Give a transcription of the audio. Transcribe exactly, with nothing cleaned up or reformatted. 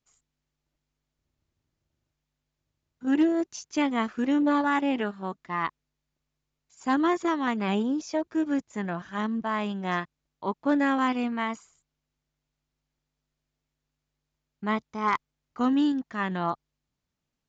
古内茶が振る舞われるほか、様々な飲食物の販売が行われます。また、古民家の